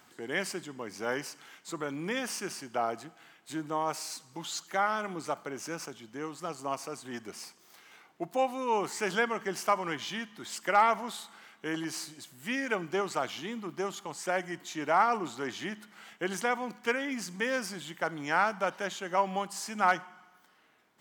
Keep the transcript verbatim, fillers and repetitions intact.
referência de Moisés sobre a necessidade de nós buscarmos a presença de Deus nas nossas vidas. O povo, vocês lembram que eles estavam no Egito, escravos, eles viram Deus agindo, Deus consegue tirá-los do Egito. Eles levam três meses de caminhada até chegar ao Monte Sinai.